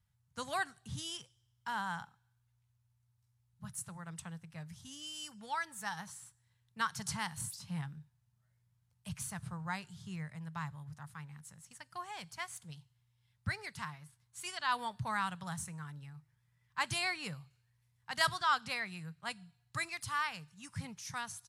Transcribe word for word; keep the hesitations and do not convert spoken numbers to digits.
The Lord, he, uh, what's the word I'm trying to think of? He warns us not to test him, except for right here in the Bible with our finances. He's like, go ahead, test me. Bring your tithe. See that I won't pour out a blessing on you. I dare you. A double dog dare you. Like, bring your tithe. You can trust